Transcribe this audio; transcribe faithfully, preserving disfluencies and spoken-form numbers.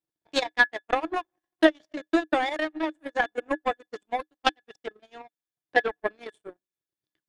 οποία κάθε χρόνο το Ινστιτούτο Έρευνας Βυζαντινού Πολιτισμού του Πανεπιστημίου Πελοποννήσου.